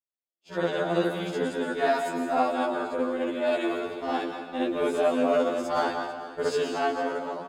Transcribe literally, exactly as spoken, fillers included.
Sure, there are other features with gas and cloud networks that we're going to be adding over time, and it goes out part of this time, precision time protocol.